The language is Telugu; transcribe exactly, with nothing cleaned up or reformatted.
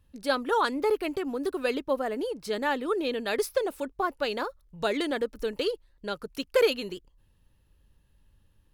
జామ్లో అందరికంటే ముందుకు వెళ్లిపోవాలని జనాలు నేను నడుస్తున్న ఫుట్పాత్ పైన బళ్ళు నడుపుతుంటే నాకు తిక్కరేగింది.